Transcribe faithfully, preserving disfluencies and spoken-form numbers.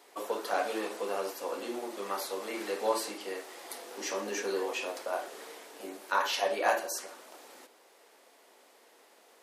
خود تعبیر خود حضرت عالی بود به مثابه لباسی که پوشانده شده باشد بر این شریعت اصلا.